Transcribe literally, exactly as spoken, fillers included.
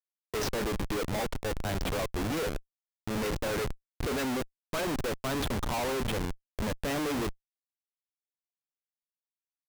they started to do it multiple times throughout the year. And they started, so then the friends, their friends from college and, and their family would